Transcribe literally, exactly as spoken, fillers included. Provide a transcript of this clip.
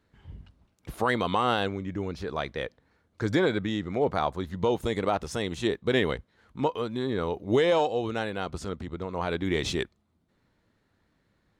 frame of mind when you're doing shit like that. Because then it'd be even more powerful if you're both thinking about the same shit. But anyway, mo- you know, well over ninety-nine percent of people don't know how to do that shit.